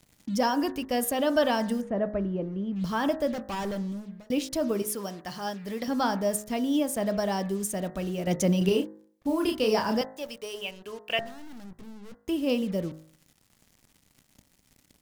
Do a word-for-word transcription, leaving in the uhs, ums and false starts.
ಜಾಗತಿಕ ಸರಬರಾಜು ಸರಪಳಿಯಲ್ಲಿ ಭಾರತದ ಪಾಲನ್ನು ಬಲಿಷ್ಠಗೊಳಿಸುವಂತಹ ದೃಢವಾದ ಸ್ಥಳೀಯ ಸರಬರಾಜು ಸರಪಳಿಯ ರಚನೆಗೆ ಹೂಡಿಕೆಯ ಅಗತ್ಯವಿದೆ ಎಂದು ಪ್ರಧಾನಮಂತ್ರಿ ಒತ್ತಿ ಹೇಳಿದರು.